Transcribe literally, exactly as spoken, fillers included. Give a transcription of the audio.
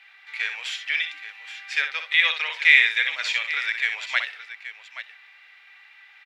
que vemos Unity, ¿cierto? Y otro que es de animación tres D que vemos Maya.